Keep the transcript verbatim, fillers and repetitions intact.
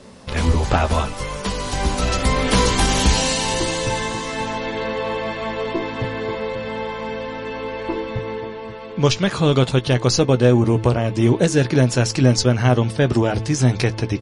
Európával. Most meghallgathatják a Szabad Európa Rádió ezerkilencszázkilencvenhárom. február tizenkettedik